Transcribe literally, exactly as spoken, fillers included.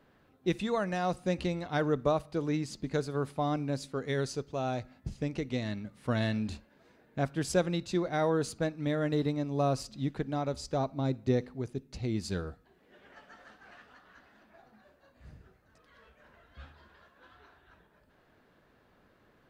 If you are now thinking I rebuffed Elise because of her fondness for Air Supply, think again, friend. After seventy-two hours spent marinating in lust, you could not have stopped my dick with a taser.